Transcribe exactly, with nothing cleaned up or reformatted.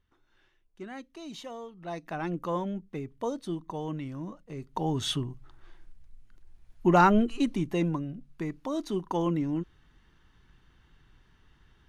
今仔继续来甲咱讲白宝珠姑娘的故事。有人一直在问白宝珠姑娘，